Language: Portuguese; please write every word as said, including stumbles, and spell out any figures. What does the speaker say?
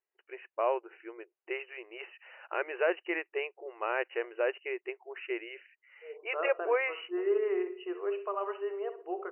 principal do filme desde o início, a amizade que ele tem com o Matt, a amizade que ele tem com o xerife. Exatamente. E depois... Você tirou as palavras da minha boca.